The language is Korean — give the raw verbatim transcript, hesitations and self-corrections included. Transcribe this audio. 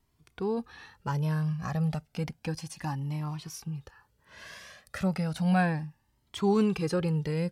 또 마냥 아름답게 느껴지지가 않네요 하셨습니다. 그러게요. 정말 좋은 계절인데